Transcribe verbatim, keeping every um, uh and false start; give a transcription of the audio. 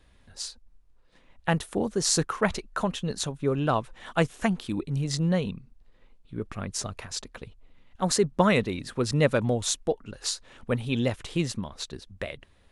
And for the Socratic continence of your love, I thank you in his name, he replied sarcastically. Alcibiades was never more spotless when he left his master's bed.